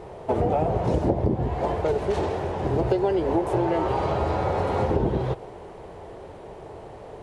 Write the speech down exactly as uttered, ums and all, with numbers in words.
Perfecto, no tengo ningún problema.